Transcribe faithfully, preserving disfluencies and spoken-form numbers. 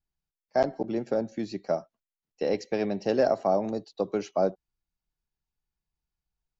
Kein Problem für einen Physiker, der experimentelle Erfahrungen mit Doppelspaltung